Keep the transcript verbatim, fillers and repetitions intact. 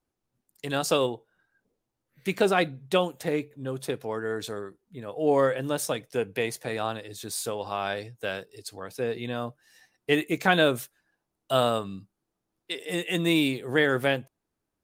you know, so because I don't take no tip orders or, you know, or unless like the base pay on it is just so high that it's worth it, you know, it, it kind of, um, in, in the rare event